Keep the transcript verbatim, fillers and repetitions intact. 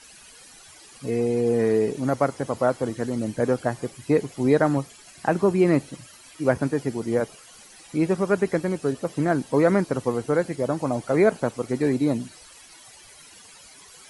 eh, una parte para poder actualizar el inventario cada vez que pusie- pudiéramos, algo bien hecho y bastante seguridad. Y eso fue prácticamente mi proyecto final. Obviamente los profesores se quedaron con la boca abierta porque ellos dirían,